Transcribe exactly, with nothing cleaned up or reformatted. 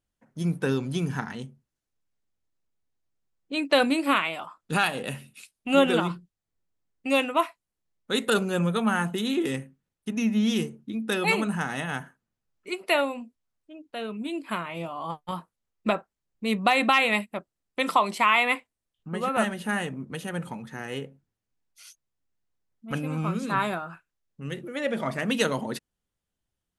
ยิ่งเติมยิ่งหายยิ่งเติมยิ่งหายเหรอใช่เงินเหรอยิ่งเติมยิ่งเงินปะเฮ้ยเติมเงินมันก็มาสิคิดดีๆยิ่งเติมเอ้ยแล้วมันหายอ่ะยิ่งเติมยิ่งเติมยิ่งหายเหรอแบบมีใบใบไหมแบบเป็นของใช้ไหมหรืไม่ใช่อว่าแบบไม่ใช่ไม่ใช่เป็นของใช้มันไม่ใช่เป็นของใช้เหรอมันไม่ไม่ได้เป็นของใช้ไม่เกี่ยวกับของใช้